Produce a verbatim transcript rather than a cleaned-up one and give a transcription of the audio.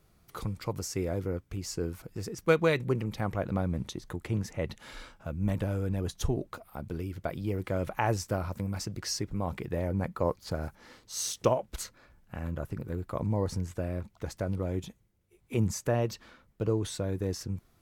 controversy over a piece of it's, it's where, where Wyndham Town play at the moment. It's called King's Head uh, Meadow, and there was talk, I believe, about a year ago of Asda having a massive big supermarket there, and that got uh, stopped. And I think they've got a Morrison's there just down the road instead. But also there's some